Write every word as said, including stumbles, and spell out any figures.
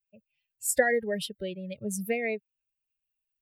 started worship leading, it was very